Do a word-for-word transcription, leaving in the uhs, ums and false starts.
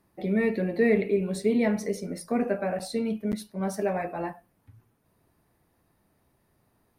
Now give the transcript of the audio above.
Möödunud ööl ilmus Williams esimest korda pärast sünnitamist punasele vaibale.